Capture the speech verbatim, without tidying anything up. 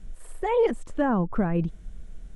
sayest thou? cried he.